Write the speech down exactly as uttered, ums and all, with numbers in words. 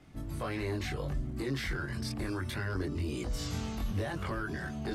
financial, insurance, and retirement needs. That partner is